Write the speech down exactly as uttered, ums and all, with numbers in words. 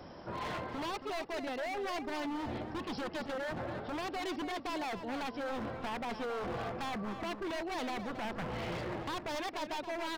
láti ọkọ̀ dẹ̀rẹ̀ wọ́n gan ni bí kìí ṣe kékeré ṣùgbọ́n torí ti better life wọn la ṣe tàbá ṣe tààbù tọ́kùlẹ̀ owó ẹ̀ lábú pàápàá apẹ̀rẹ̀ mẹ́ta tó wá